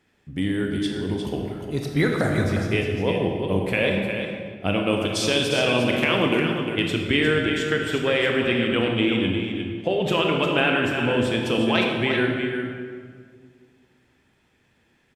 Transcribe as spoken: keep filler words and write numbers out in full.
Beer gets a little colder. It's beer cracker time. It, whoa, okay. I don't know if it says that on the calendar. It's a beer that strips away everything you don't need and holds on to what matters the most. It's a light beer.